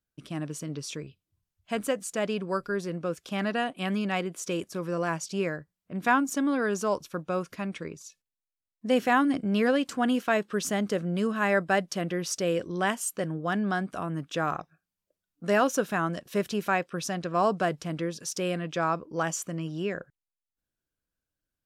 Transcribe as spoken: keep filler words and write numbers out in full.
the cannabis industry. Headset studied workers in both Canada and the United States over the last year and found similar results for both countries. They found that nearly twenty-five percent of new hire bud tenders stay less than one month on the job. They also found that fifty-five percent of all bud tenders stay in a job less than a year.